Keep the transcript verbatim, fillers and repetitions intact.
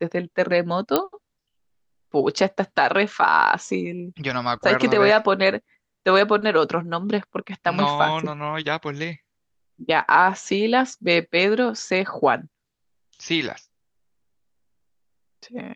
desde el terremoto. Pucha, esta está re fácil. Yo no me ¿Sabes qué? acuerdo Te voy de... a poner, te voy a poner otros nombres porque está muy No, no, fácil. no, ya, pues lee. Ya, A, Silas, B, Pedro, C, Juan. Silas. Sí.